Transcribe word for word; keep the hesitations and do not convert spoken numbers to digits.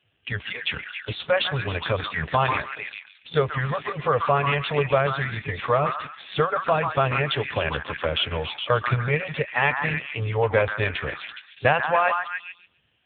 your future, especially when it comes to your finances. So if you're looking for a financial advisor you can trust, certified financial planner professionals are committed to acting in your best interest. That's why